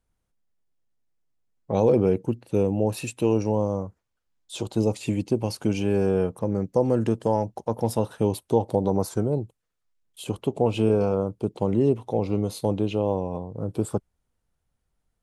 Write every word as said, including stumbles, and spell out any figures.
Ah ouais, bah écoute, euh, moi aussi je te rejoins sur tes activités parce que j'ai quand même pas mal de temps à consacrer au sport pendant ma semaine. Surtout quand j'ai euh, un peu de temps libre, quand je me sens déjà un peu fatigué.